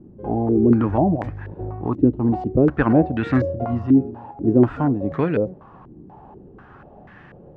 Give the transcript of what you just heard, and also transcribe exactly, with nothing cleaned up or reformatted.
au mois de novembre au théâtre municipal permettent de sensibiliser les enfants des écoles